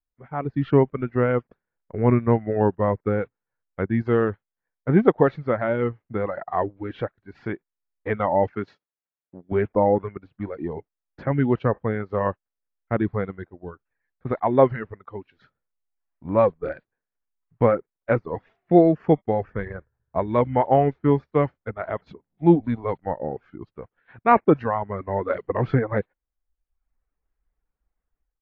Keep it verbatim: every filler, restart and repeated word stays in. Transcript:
how does he show up in the draft? I want to know more about that. Like these are, these are questions I have that like I wish I could just sit in the office with all of them and just be like, yo, tell me what your plans are. How do you plan to make it work? Because like, I love hearing from the coaches. Love that. But as a full football fan, I love my on-field stuff, and I absolutely love my off-field stuff. Not the drama and all that, but I'm saying like